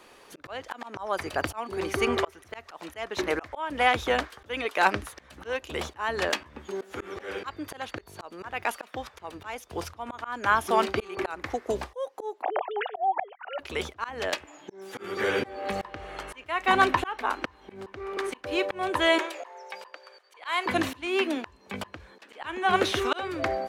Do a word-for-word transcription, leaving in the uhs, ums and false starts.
Goldammer, Mauersegler, Zaunkönig, Singdrossel, Zwergtauchen, Säbelschnäbler, Ohrenlerche, Ringelgans, wirklich alle. Appenzeller Spitztauben, Madagaskar Fruchttauben, Weißbrust, Kormoran, Nashorn, Pelikan, Kuckuck, Kuckuck, wirklich alle. Sie gackern und plappern, sie piepen und singen, die einen können fliegen, die anderen schwimmen.